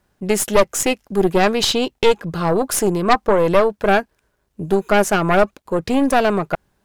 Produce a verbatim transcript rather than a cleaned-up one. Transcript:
Dyslexic भुरग्याविशीं एक भावूक cinema पळयले उपरांत दुकां सांबाळप कठीण जालां म्हाका.